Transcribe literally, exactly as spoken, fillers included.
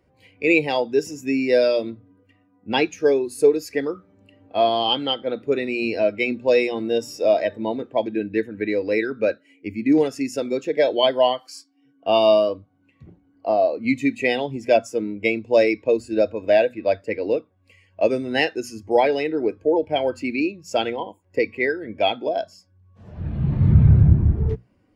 Anyhow, this is the um, Nitro Soda Skimmer. Uh, I'm not going to put any uh, gameplay on this uh, at the moment. Probably doing a different video later. But if you do want to see some, go check out Wyrock's uh, uh, YouTube channel. He's got some gameplay posted up of that if you'd like to take a look. Other than that, this is Brylander with Portal Power T V signing off. Take care and God bless.